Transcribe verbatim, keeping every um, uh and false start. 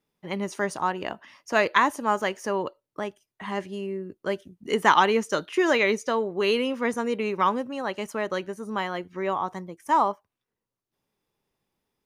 in his first audio. So I asked him, I was like, "So, like, have you like, is that audio still true? Like, are you still waiting for something to be wrong with me? Like, I swear, like, this is my, like, real authentic self."